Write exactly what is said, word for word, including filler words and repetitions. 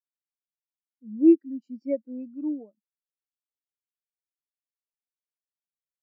выключить эту игру